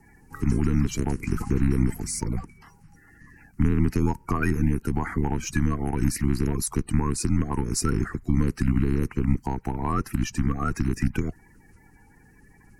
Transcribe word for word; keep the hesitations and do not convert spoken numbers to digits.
في مولى النشرات الإخبارية المفصلة. من المتوقع أن يتبحور اجتماع رئيس الوزراء سكوت موريسون مع رؤساء حكومات الولايات والمقاطعات في الاجتماعات التي تعقد